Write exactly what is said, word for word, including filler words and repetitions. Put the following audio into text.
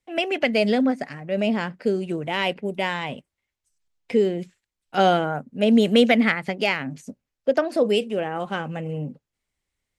ไม่มีประเด็นเรื่องภาษาด้วยไหมคะ คืออยู่ได้พูดได้ คือ เอ่อ ไม่มีไม่มีปัญหาสักอย่าง ก็ต้องสวิตช์อยู่แล้วค่ะ มัน